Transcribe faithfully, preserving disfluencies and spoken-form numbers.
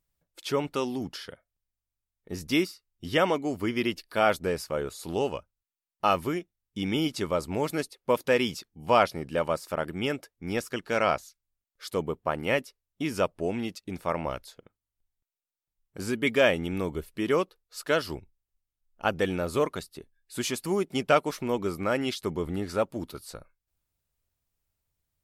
в чем-то лучше. Здесь я могу выверить каждое свое слово, а вы имеете возможность повторить важный для вас фрагмент несколько раз, чтобы понять и запомнить информацию. Забегая немного вперед, скажу: о дальнозоркости существует не так уж много знаний, чтобы в них запутаться.